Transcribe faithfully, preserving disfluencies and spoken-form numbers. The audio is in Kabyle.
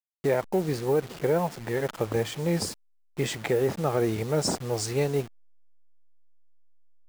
Yeɛqub izwar kra seg iqeddacen-is, iceggeɛ-iten ɣer gma-s Meẓyan.